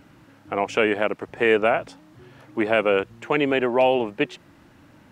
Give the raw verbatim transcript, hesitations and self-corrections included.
and I'll show you how to prepare that. We have a twenty metre roll of